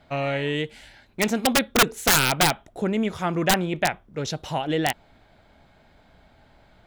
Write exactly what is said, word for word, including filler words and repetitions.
เอ้ยงั้นฉันต้องไปปรึกษาแบบคนที่มีความรู้ด้านนี้แบบโดยเฉพาะเลยแหละ